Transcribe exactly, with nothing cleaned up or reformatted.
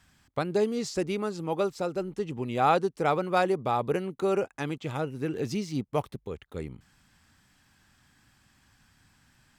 پنداہِمہِ صٔدی منٛز مۄغل سلطنتٕچ بُنیاد ترٛاون وٲلہِ بابرن کٔر امِچ حرب دل عزیزی پۄختہٕ پٲٹھۍ قٲیِم۔